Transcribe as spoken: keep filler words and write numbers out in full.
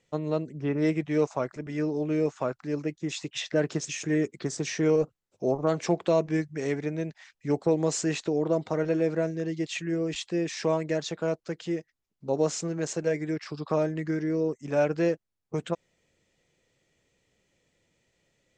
Lan geriye gidiyor. Farklı bir yıl oluyor. Farklı yıldaki işte kişiler kesişiyor, kesişiyor. Oradan çok daha büyük bir evrenin yok olması, işte oradan paralel evrenlere geçiliyor. İşte şu an gerçek hayattaki babasını mesela gidiyor, çocuk halini görüyor. İleride kötü